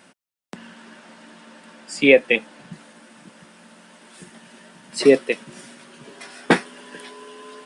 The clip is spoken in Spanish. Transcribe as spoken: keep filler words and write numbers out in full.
siete, siete